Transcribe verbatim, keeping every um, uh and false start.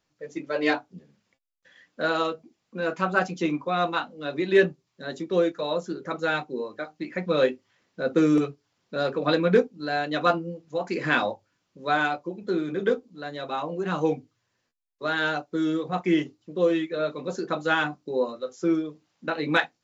Pennsylvania. Uh, tham gia chương trình qua mạng uh, Viễn Liên, uh, chúng tôi có sự tham gia của các vị khách mời uh, từ uh, Cộng hòa Liên bang Đức là nhà văn Võ Thị Hảo, và cũng từ nước Đức là nhà báo Nguyễn Hà Hùng, và từ Hoa Kỳ chúng tôi uh, còn có sự tham gia của luật sư Đặng Đình Mạnh